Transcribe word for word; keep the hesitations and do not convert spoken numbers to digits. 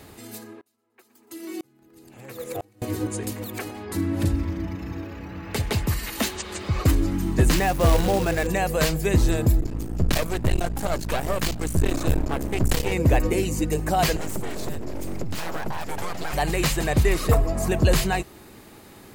There's never a moment I never envisioned. Everything I touch got heavy precision. My thick skin got days you can cut in the friction. Got lace in addition. Sleepless night.